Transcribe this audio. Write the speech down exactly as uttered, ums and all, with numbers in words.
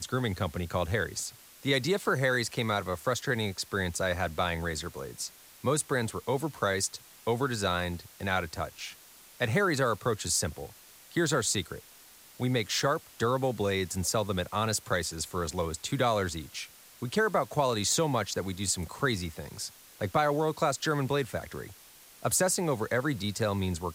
grooming company called Harry's. The idea for Harry's came out of a frustrating experience I had buying razor blades. Most brands were overpriced, over-designed, and out of touch. At Harry's, our approach is simple. Here's our secret. We make sharp, durable blades and sell them at honest prices for as low as two dollars each. We care about quality so much that we do some crazy things, like buy a world-class German blade factory. Obsessing over every detail means we're